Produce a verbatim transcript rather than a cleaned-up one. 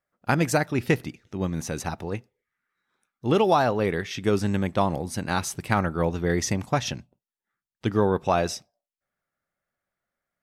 I'm exactly fifty, the woman says happily. A little while later, she goes into McDonald's and asks the counter girl the very same question. The girl replies,